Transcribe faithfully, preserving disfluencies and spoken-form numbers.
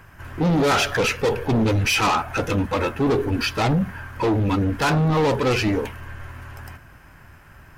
Un gas que es pot condensar a temperatura constant augmentant-ne la pressió.